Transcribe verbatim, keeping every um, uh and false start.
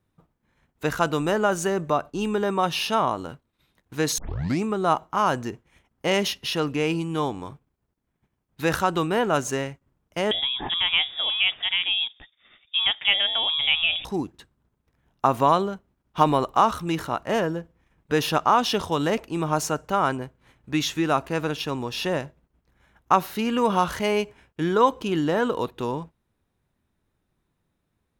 וכדומה לזה באים למשל, וסורים לעד אש של גיהינום. וכדומה לזה אל חוט. אבל המלאך מיכאל, בשעה שחולק עם השטן בשביל הקבר של משה, אפילו אחרי לא קילל אותו,